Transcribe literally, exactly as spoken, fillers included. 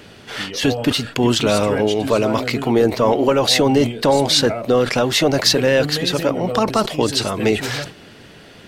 Cette petite pause-là, on va la marquer combien de temps? Ou alors si on étend cette note-là, ou si on accélère, qu'est-ce que ça va faire? On ne parle pas trop de ça, mais